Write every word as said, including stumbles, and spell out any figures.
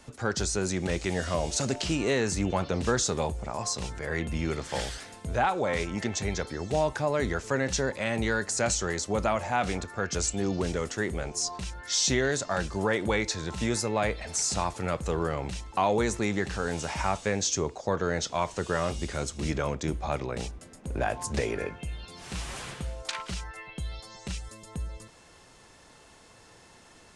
the purchases you make in your home. So the key is you want them versatile, but also very beautiful. That way, you can change up your wall color, your furniture, and your accessories without having to purchase new window treatments. Sheers are a great way to diffuse the light and soften up the room. Always leave your curtains a half inch to a quarter inch off the ground because we don't do puddling. That's dated.